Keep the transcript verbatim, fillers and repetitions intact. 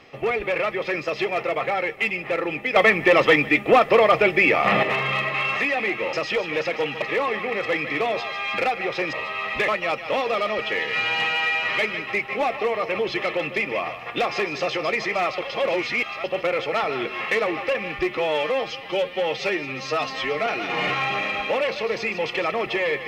Vuelve Radio Sensación a trabajar ininterrumpidamente las veinticuatro horas del día. Sí, amigos, Sensación les acompaña hoy lunes veintidós, Radio Sensación de España toda la noche. veinticuatro horas de música continua, las sensacionalísimas horóscopo personal, el auténtico horóscopo sensacional. Por eso decimos que la noche